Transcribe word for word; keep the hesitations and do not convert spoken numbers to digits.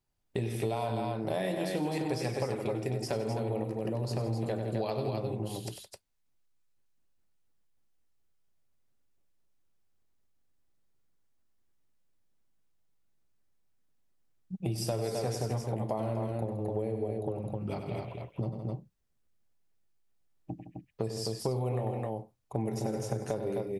El flan, eh, yo soy muy especial por el flan, tiene que saber muy bueno, porque luego sabe muy aguado, aguado, y no me gusta. Y saber si hacerlo con pan, con huevo, con, con bla, bla, bla. No, no. Pues fue bueno, no conversar acerca de